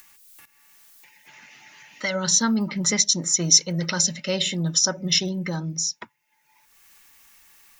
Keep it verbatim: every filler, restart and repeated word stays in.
There are some inconsistencies in the classification of submachine guns.